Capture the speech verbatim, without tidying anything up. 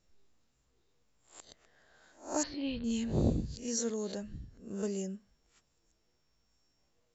последние из рода блин